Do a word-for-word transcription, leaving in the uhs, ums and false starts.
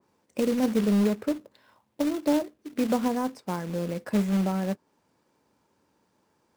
elma dilimi yapıp onu da bir baharat var böyle kajun baharatı.